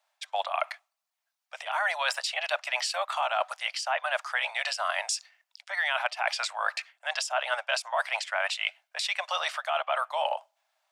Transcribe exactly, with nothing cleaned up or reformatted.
Bulldog. But the irony was that she ended up getting so caught up with the excitement of creating new designs, figuring out how taxes worked, and then deciding on the best marketing strategy that she completely forgot about her goal.